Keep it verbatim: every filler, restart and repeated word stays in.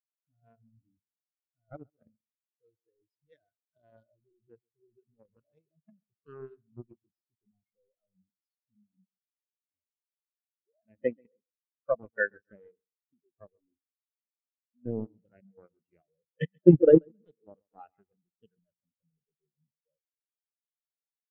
Um, I would say those days, yeah, uh, a little bit, a little bit more. But I, I kind of prefer movies with supernatural elements in them. And I think it's probably fair to say people probably know that I'm more of a giallo. But I think there's a lot of slashers and consider that some of the bigger ones.